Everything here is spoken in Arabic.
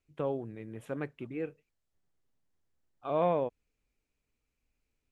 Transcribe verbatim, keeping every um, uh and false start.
تون، لان السمك كبير. اه